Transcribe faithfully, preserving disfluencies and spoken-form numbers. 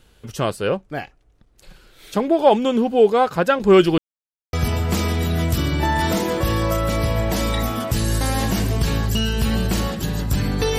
붙여놨어요. 네. 정보가 없는 후보가 가장 보여주고